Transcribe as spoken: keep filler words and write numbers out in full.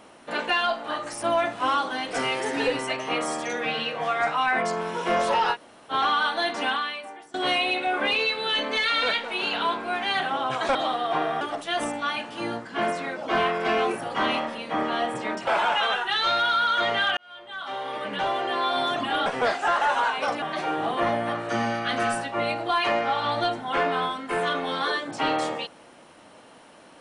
About books or politics, music, history, or art. Should I apologize for slavery? Would that be awkward at all? I don't just like you cause you're black, I also like you cause you're tough. No, no, no, no, no, no, no. I don't know. I'm just a big white ball of hormones.